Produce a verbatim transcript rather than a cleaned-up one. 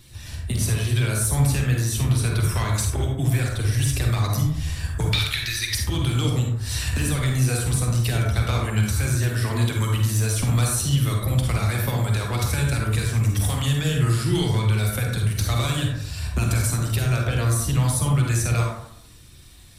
Il s'agit de la centième édition de cette foire expo ouverte jusqu'à mardi au parc des expos de Noron. Les organisations syndicales préparent une treizième journée de mobilisation massive contre la réforme des retraites à l'occasion du premier mai, le jour de la fête du travail. L'intersyndicale appelle ainsi l'ensemble des salariés